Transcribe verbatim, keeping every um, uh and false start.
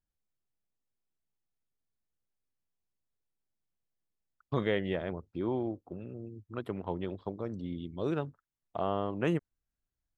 Có game dài mà kiểu cũng nói chung hầu như cũng không có gì mới lắm. Ờ, nếu như